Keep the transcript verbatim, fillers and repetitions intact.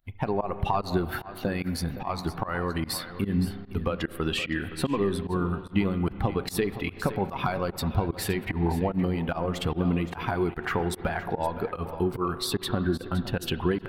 had a lot of positive things and positive priorities in the budget for this year. Some of those were dealing with public safety. A couple of the highlights in public safety were one million dollars to eliminate the highway patrol's backlog of over six hundred untested rape